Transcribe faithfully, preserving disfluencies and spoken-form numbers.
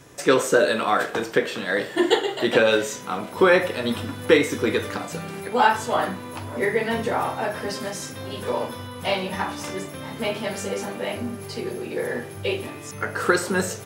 skill set in art is Pictionary because I'm quick and you can basically get the concept. Last one. You're gonna draw a Christmas eagle and you have to just make him say something to your agents. A Christmas